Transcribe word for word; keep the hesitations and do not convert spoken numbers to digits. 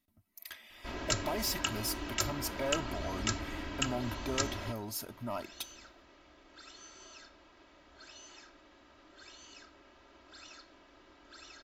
A bicyclist becomes airborne among dirt hills at night.